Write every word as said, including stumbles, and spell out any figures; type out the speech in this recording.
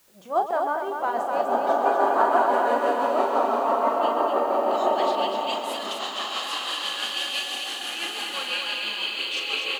જો તમારી પાસે